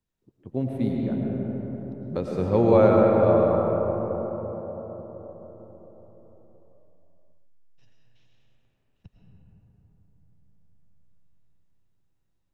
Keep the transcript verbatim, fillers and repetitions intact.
تكون فيه يعني. بس هو آه،